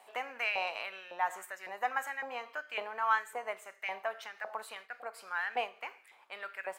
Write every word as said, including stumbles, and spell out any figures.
de las estaciones de almacenamiento tiene un avance del setenta a ochenta por ciento aproximadamente en lo que respecta